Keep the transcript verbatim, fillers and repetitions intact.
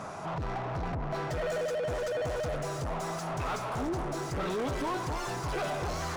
Aku berlutut.